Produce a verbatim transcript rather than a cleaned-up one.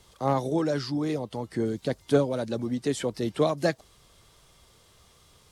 un rôle à jouer en tant qu'acteur voilà, de la mobilité sur le territoire.